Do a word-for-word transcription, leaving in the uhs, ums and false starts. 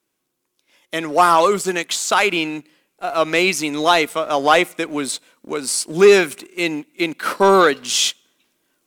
And wow, it was an exciting, uh, amazing life, a, a life that was, was lived in, in courage,